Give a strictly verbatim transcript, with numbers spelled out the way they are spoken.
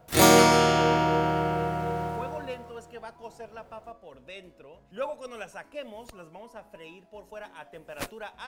Fuego lento es que va a cocer la papa por dentro. Luego cuando la saquemos, las vamos a freír por fuera a temperatura